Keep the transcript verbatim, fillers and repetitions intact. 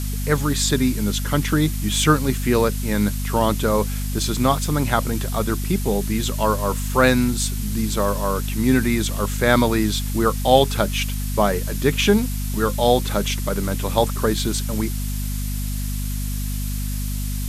every city in this country. You certainly feel it in Toronto. This is not something happening to other people. These are our friends. These are our communities, our families. We are all touched by addiction. We are all touched by the mental health crisis, and we